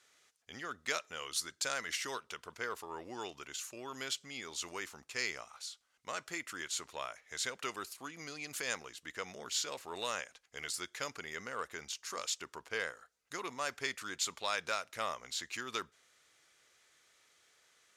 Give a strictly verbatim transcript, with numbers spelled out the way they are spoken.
And your gut knows that time is short to prepare for a world that is four missed meals away from chaos. My Patriot Supply has helped over three million families become more self-reliant and is the company Americans trust to prepare. Go to my patriot supply dot com and secure their...